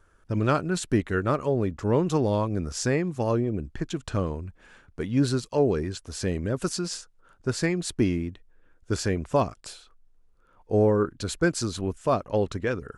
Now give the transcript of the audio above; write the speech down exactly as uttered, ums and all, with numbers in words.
The monotonous speaker not only drones along in the same volume and pitch of tone, but uses always the same emphasis, the same speed, the same thoughts, or dispenses with thought altogether.